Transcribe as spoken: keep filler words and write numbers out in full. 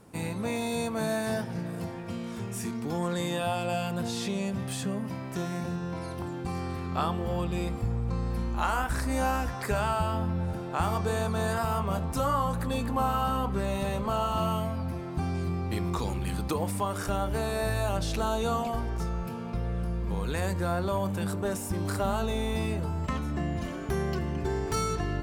ממך סיפרו לי על אנשים פשוטים, אמרו לי אח יקר, הרבה מהמתוק נגמר במר. במקום לרדוף אחרי אשליות, בוא לגלות איך בשמחה להיות.